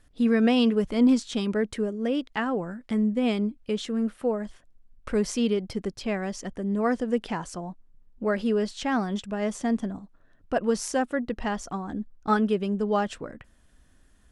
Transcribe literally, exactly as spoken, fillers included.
He remained within his chamber to a late hour, and then, issuing forth, proceeded to the terrace at the north of the castle, where he was challenged by a sentinel, but was suffered to pass on, on giving the watchword.